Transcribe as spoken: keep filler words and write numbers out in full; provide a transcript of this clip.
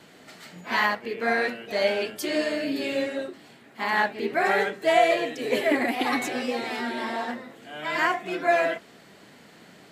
Happy birthday to you. Happy birthday, dear Auntie Anna. Happy birthday.